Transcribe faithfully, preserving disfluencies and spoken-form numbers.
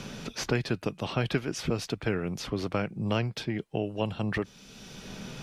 stated that the height of its first appearance was about ninety or one hundred